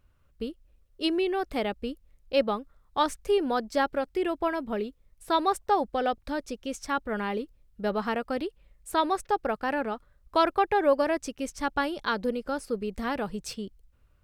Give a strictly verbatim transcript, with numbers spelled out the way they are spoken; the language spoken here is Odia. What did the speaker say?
ଇମ୍ୟୁନୋଥେରାପି ଏବଂ ଅସ୍ଥିମଜ୍ଜା ପ୍ରତିରୋପଣ ଭଳି ସମସ୍ତ ଉପଲବ୍ଧ ଚିକିତ୍ସା ପ୍ରଣାଳୀ ବ୍ୟବହାର କରି ସମସ୍ତ ପ୍ରକାରର କର୍କଟ ରୋଗର ଚିକିତ୍ସା ପାଇଁ ଆଧୁନିକ ସୁବିଧା ରହିଛି ।